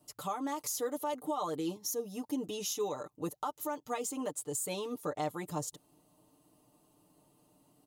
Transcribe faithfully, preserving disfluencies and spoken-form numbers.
CarMax certified quality so you can be sure with upfront pricing that's the same for every customer.